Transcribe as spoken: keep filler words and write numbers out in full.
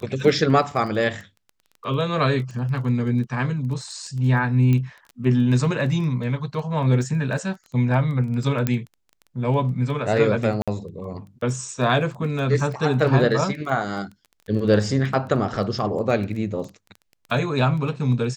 كنت في وش المدفع من الاخر. الله ينور عليك. احنا كنا بنتعامل، بص يعني، بالنظام القديم. يعني انا كنت باخد مع مدرسين للاسف كنا بنتعامل بالنظام القديم، اللي هو نظام الاسئله ايوه القديم. فاهم قصدك اه. بس عارف كنا لسه دخلت حتى الامتحان بقى. المدرسين ما المدرسين حتى ما خدوش على الوضع الجديد اصلا. ايوه يا عم، بقول لك المدرسين